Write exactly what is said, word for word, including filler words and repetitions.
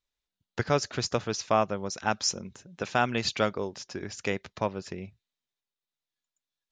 Because Christopher's father was absent, the family struggled to escape poverty.